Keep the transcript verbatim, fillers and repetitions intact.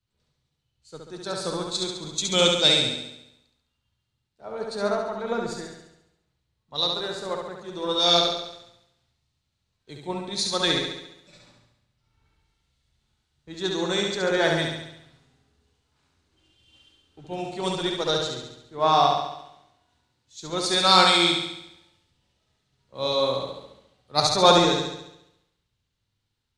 सत्तेच्या सर्वोच्च खुर्ची मिळत नाही त्यावेळेस चेहरा पडलेला दिसेल. मला तरी असं वाटतं की दोन हजार एकोणतीस मध्ये हे जे दोनही चेहरे आहेत उपमुख्यमंत्री पदाचे किंवा शिवसेना आणि राष्ट्रवादी